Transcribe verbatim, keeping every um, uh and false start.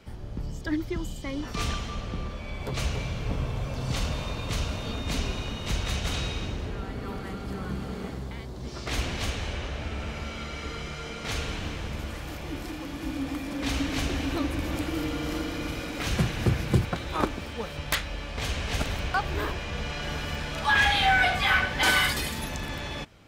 just don't feel safe.